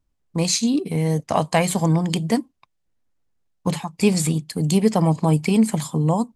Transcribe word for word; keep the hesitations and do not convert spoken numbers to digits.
ماشي. آه، تقطعيه صغنون جدا، وتحطيه في زيت، وتجيبي طماطميتين في الخلاط